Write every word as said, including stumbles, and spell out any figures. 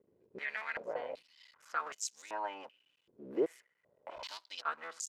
You know what I'm saying? So it's really, this helped me understand